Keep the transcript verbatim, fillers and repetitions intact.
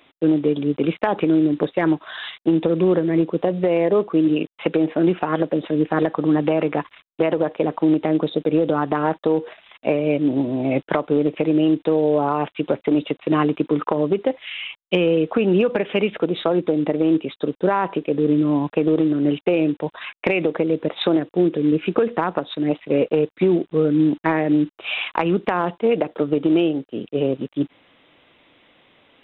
sono degli, degli stati, noi non possiamo introdurre un'aliquota zero, quindi se pensano di farlo, pensano di farla con una deroga, deroga che la comunità in questo periodo ha dato ehm, proprio in riferimento a situazioni eccezionali tipo il Covid. E quindi io preferisco di solito interventi strutturati che durino, che durino nel tempo. Credo che le persone appunto in difficoltà possono essere eh, più um, um, aiutate da provvedimenti eh, di tipo